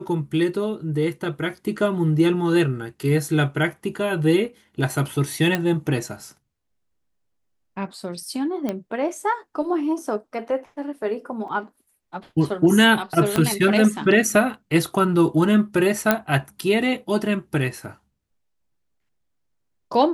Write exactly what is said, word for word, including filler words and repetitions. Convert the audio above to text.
completo de esta práctica mundial moderna, que es la práctica de las absorciones de empresas. Absorciones de empresas, ¿cómo es eso? ¿Qué te, te referís como ab- U- absor- Una absorber una absorción de empresa? empresa es cuando una empresa adquiere otra empresa. ¿Cómo?